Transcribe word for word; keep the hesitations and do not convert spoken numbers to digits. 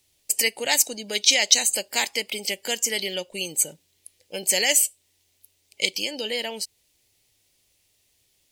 Strecurați cu dibăcie această carte printre cărțile din locuință. Înțeles? Etienne Dolet era un